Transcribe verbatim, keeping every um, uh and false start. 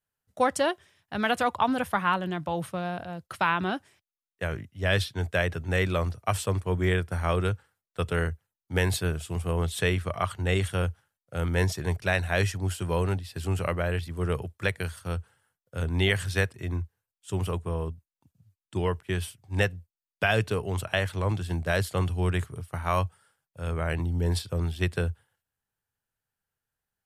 korten. Uh, maar dat er ook andere verhalen naar boven uh, kwamen. Ja, juist in een tijd dat Nederland afstand probeerde te houden, dat er mensen soms wel met zeven, acht, negen uh, mensen in een klein huisje moesten wonen. Die seizoensarbeiders die worden op plekken ge, uh, neergezet in soms ook wel dorpjes net buiten ons eigen land. Dus in Duitsland hoorde ik een verhaal uh, waarin die mensen dan zitten